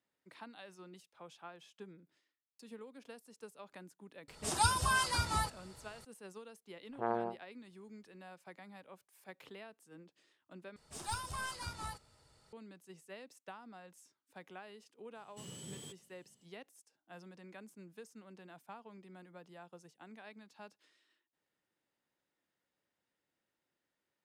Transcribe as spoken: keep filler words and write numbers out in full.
Kann also nicht pauschal stimmen. Psychologisch lässt sich das auch ganz gut erklären. Und zwar ist es ja so, dass die Erinnerungen an die eigene Jugend in der Vergangenheit oft verklärt sind. Und wenn man mit sich selbst damals vergleicht oder auch mit sich selbst jetzt, also mit den ganzen Wissen und den Erfahrungen, die man über die Jahre sich angeeignet hat,